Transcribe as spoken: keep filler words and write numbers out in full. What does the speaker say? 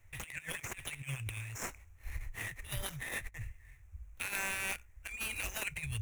Except John dies. Well, uh, I mean, a lot of people